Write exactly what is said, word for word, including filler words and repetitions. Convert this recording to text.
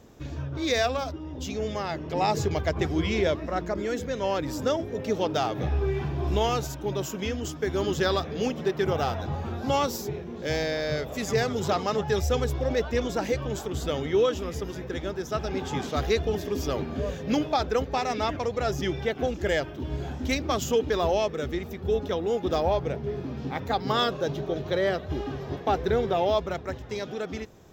E ela tinha uma classe, uma categoria para caminhões menores, não o que rodava. Nós, quando assumimos, pegamos ela muito deteriorada. Nós é, fizemos a manutenção, mas prometemos a reconstrução. E hoje nós estamos entregando exatamente isso, a reconstrução. Num padrão Paraná para o Brasil, que é concreto. Quem passou pela obra verificou que ao longo da obra, a camada de concreto, o padrão da obra para que tenha durabilidade.